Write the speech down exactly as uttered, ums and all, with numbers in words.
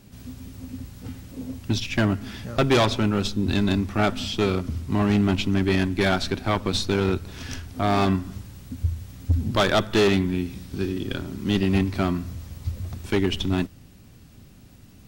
Mister Chairman, yeah. I'd be also interested in, and perhaps uh, Maureen mentioned maybe Ann Gass could help us there, that um, by updating the, the uh, median income figures to nineteen